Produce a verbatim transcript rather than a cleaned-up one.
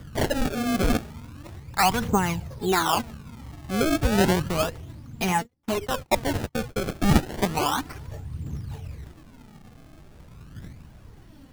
Out of line. Now, move a little bit and take a couple steps back.